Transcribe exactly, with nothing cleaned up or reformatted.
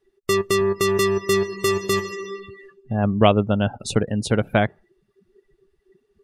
um, rather than a, a sort of insert effect.